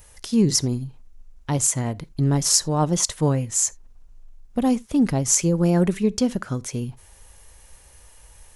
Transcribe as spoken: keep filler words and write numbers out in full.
"Excuse me," I said in my suavest voice, "but I think I see a way out of your difficulty."